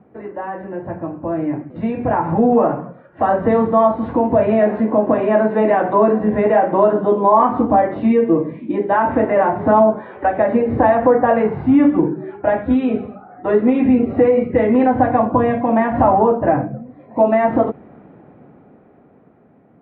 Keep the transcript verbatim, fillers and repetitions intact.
Nessa campanha de ir para a rua, fazer os nossos companheiros e companheiras vereadores e vereadoras do nosso partido e da federação, para que a gente saia fortalecido, para que dois mil e vinte e seis termina essa campanha, começa outra, começa do